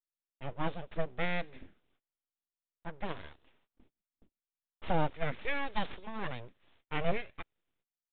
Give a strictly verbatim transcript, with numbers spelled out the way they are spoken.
It wasn't too big to do it. So if you're here this morning and you